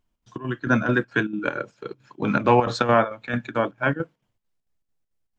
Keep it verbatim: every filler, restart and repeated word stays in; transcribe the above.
سكرول كده نقلب في ال... في... في- وندور سوا على مكان كده ولا حاجة.